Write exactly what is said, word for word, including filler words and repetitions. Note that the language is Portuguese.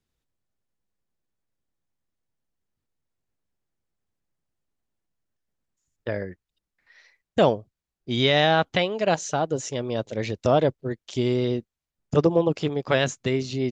Certo. Então, e é até engraçado assim a minha trajetória, porque todo mundo que me conhece desde